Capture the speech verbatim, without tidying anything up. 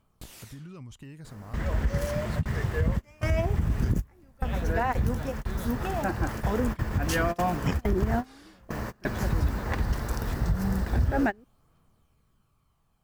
Og det lyder måske ikke så meget. 제가 요게 요게 얼음 안녕 안녕 잠깐만